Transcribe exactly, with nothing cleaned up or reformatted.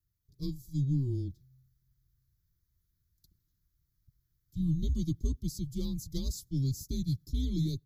of the world. If you remember, the purpose of John's Gospel is stated clearly at